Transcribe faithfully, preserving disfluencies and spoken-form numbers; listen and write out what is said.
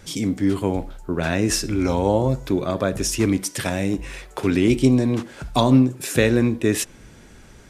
Im Büro Rise Law, du arbeitest hier mit drei Kolleginnen an Fällen des